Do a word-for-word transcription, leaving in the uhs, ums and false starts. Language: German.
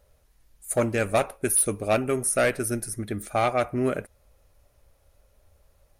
Von der Watt bis zur Brandungsseite sind es mit dem Fahrrad nur etwa